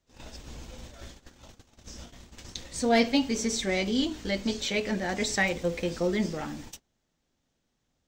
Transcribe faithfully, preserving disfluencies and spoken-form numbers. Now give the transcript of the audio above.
So I think this is ready. Let me check on the other side. Okay, golden brown.